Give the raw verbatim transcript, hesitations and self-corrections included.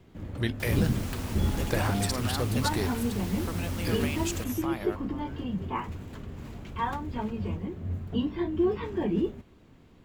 Vil alle, der har læst udstrålingsskab, 다음 정류장은 인천교 삼거리